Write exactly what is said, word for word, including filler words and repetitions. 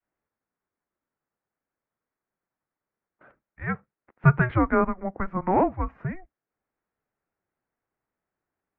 E você tem jogado alguma coisa nova assim?